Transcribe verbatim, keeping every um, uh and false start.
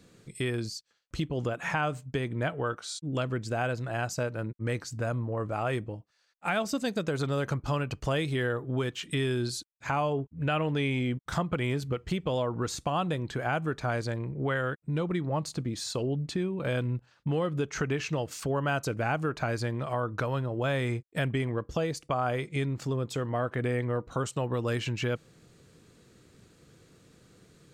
is people that have big networks leverage that as an asset and makes them more valuable. I also think that there's another component to play here, which is how not only companies, but people are responding to advertising where nobody wants to be sold to, and more of the traditional formats of advertising are going away and being replaced by influencer marketing or personal relationship.